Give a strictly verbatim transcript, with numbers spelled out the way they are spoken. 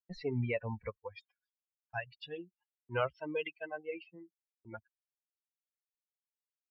se enviaron propuestas: Airchain, North American Aviation y McDonnell.